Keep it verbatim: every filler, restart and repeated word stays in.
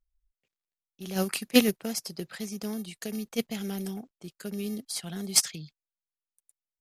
Il a occupé le poste de président du comité permanent des communes sur l'industrie.